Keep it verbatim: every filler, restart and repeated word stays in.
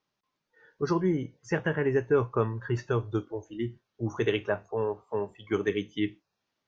Aujourd'hui, certains réalisateurs comme Christophe de Ponfilly ou Frédéric Lafont font figure d'héritiers.